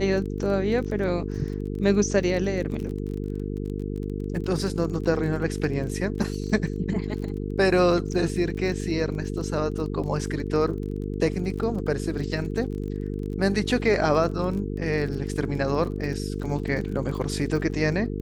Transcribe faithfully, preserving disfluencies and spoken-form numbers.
leído todavía, pero me gustaría leérmelo. Entonces no, no te arruinó la experiencia. Pero decir que sí, Ernesto Sábato como escritor técnico me parece brillante. Me han dicho que Abaddon, el exterminador, es como que lo mejorcito que tiene.